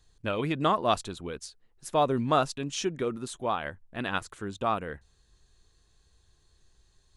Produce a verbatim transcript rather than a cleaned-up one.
No, he had not lost his wits. His father must and should go to the squire and ask for his daughter.